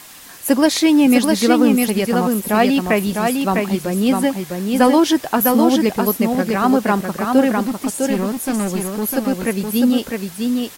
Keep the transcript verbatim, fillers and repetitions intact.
Соглашение между деловым советом Австралии и правительством Альбанезе заложит основу для пилотной программы, в рамках которой будут тестироваться новые способы проведения